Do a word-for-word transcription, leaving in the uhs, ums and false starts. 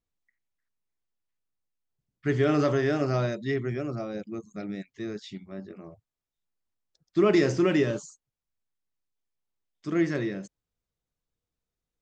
Prefiero no saber, prefiero no saber, sí, prefiero no saberlo totalmente, la chimba, yo no. Tú lo harías, tú lo harías, tú revisarías.